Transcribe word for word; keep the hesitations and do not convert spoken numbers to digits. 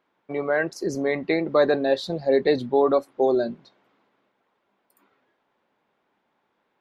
The monument is maintained by the National Heritage Board of Poland.